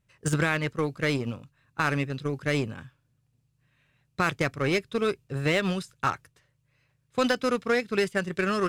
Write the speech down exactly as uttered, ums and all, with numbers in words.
Zbrane pro Ucrainu, arme pentru Ucraina. Partea proiectului V M U S Act. Fondatorul proiectului este antreprenorul